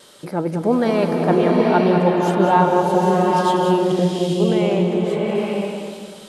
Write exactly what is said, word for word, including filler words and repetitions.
Brincava de boneca, que a minha, a minha avó costurava, fazia vestidinhos de bonecas.